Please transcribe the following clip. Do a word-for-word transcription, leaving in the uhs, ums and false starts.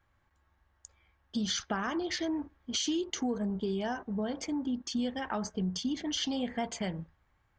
Die spanischen Skitourengeher wollten die Tiere aus dem tiefen Schnee retten.